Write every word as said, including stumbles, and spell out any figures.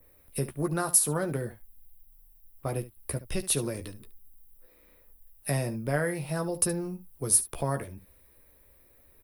It would not surrender, but it capitulated. And Barry Hamilton was pardoned.